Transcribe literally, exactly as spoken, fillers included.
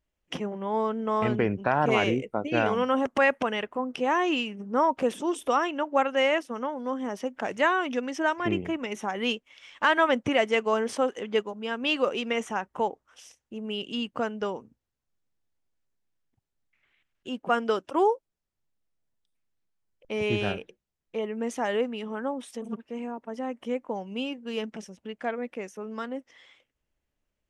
que uno no, Inventar, que marica, o sí, sea, uno no se puede poner con que, ay, no, qué susto, ay, no guarde eso, no, uno se hace callado, yo me hice la marica sí, y me salí. Ah, no, mentira, llegó el so- llegó mi amigo y me sacó. Y mi, y cuando, y cuando Tru, quizás. eh, él me salió y me dijo, no, usted por qué se va para allá, qué conmigo, y empezó a explicarme que esos manes